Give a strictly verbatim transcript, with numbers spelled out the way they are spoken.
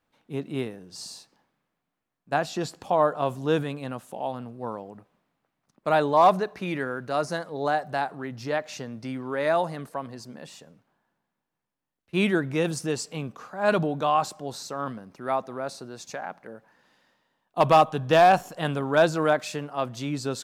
it is. That's just part of living in a fallen world. But I love that Peter doesn't let that rejection derail him from his mission. Peter gives this incredible gospel sermon throughout the rest of this chapter about the death and the resurrection of Jesus